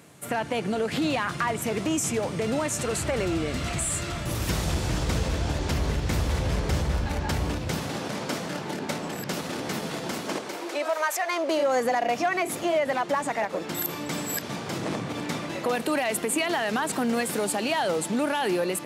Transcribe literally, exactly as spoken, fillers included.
Nuestra tecnología al servicio de nuestros televidentes. Información en vivo desde las regiones y desde la Plaza Caracol. Cobertura especial además con nuestros aliados, Blue Radio, el